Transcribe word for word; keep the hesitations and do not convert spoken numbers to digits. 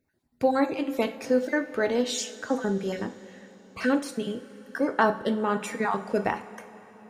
Born in Vancouver, British Columbia, Pountney grew up in Montreal, Quebec.